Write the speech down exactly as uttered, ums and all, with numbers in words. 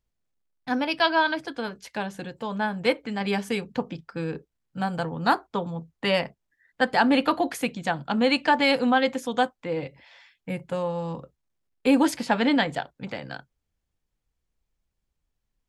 アメリカ側の人たちからするとなんでってなりやすいトピックなんだろうなと思って、だってアメリカ国籍じゃん。アメリカで生まれて育って、えっと、英語しか喋れないじゃんみたいな。